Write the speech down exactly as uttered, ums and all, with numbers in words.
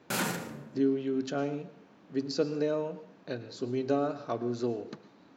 Leu Yew Chye Vincent Leow and Sumida Haruzo